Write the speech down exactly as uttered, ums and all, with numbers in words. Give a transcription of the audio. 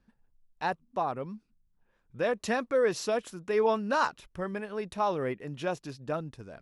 At bottom, their temper is such that they will not permanently tolerate injustice done to them.